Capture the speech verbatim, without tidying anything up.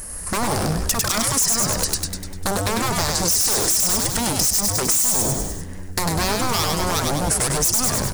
Man took off his helmet, and over that his face might be distinctly seen, and rode along the line before his men.